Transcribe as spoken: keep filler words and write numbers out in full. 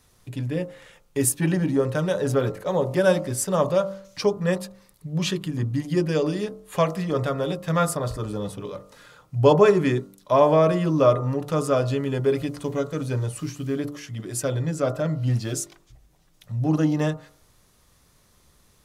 şekilde esprili bir yöntemle ezberlettik. Ama genellikle sınavda çok net bu şekilde bilgiye dayalıyı farklı yöntemlerle temel sanatçılar üzerine soruyorlar. Baba Evi, Avare Yıllar, Murtaza, Cemile, Bereketli Topraklar üzerine Suçlu, Devlet Kuşu gibi eserlerini zaten bileceğiz. Burada yine